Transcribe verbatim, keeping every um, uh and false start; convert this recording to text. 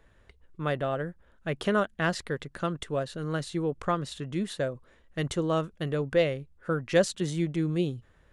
My daughter, I cannot ask her to come to us unless you will promise to do so, and to love and obey her just as you do me."